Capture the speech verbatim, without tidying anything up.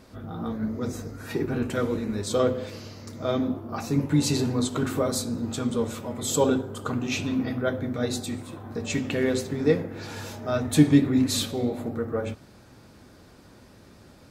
um, with a fair bit of travel in there. So um, I think pre-season was good for us in, in terms of, of a solid conditioning and rugby base to, to, that should carry us through there. Uh, two big weeks for, for preparation.